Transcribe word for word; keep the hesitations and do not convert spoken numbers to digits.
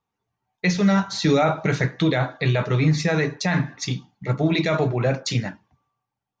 Es una ciudad-prefectura en la provincia de Shanxi, República Popular China.